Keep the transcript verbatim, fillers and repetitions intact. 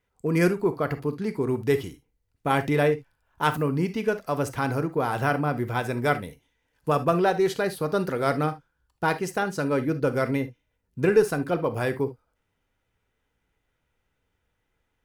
उनीहरूको कठपुतलीको रूपदेखि पार्टीलाई आफ्नो नीतिगत अवस्थानहरूको आधारमा विभाजन गर्ने वा बङ्गलादेशलाई स्वतन्त्र गर्न पाकिस्तानसँग युद्ध गर्ने दृढ सङ्कल्प भएको